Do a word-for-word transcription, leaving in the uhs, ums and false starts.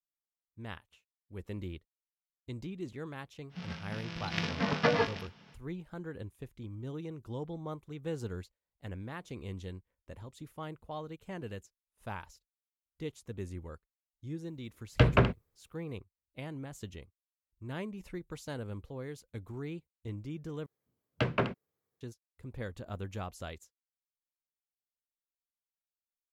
Match with Indeed. Indeed is your matching and hiring platform with over three hundred fifty million global monthly visitors and a matching engine that helps you find quality candidates fast. Ditch the busy work. Use Indeed for scheduling, screening, and messaging. ninety-three percent of employers agree Indeed delivers compared to other job sites.